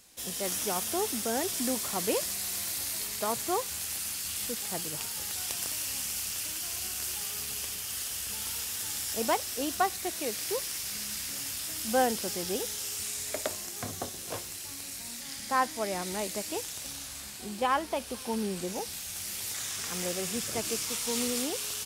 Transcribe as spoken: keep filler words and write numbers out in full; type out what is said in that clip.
এটা যত burnt look হবে তত সুস্বাদু হবে। এবার এই পাশটাকে একটু বার্ন্ট হতে দিই, তারপরে আমরা এটাকে জালটা একটু কমিয়ে দেব। আমরা এবার হিটটাকে একটু কমিয়ে নিই।